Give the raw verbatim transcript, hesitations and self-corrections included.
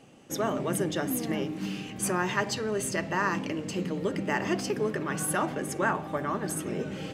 as well. It wasn't just yeah. me. So I had to really step back and take a look at that. I had to take a look at myself as well, quite honestly.